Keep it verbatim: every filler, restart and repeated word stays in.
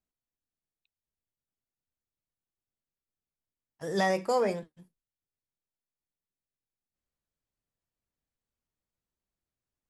La de Coven.